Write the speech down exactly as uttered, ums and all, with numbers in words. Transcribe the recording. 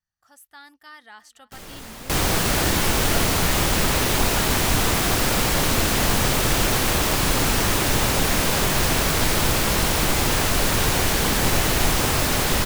कजाखस्तानका राष्ट्रपति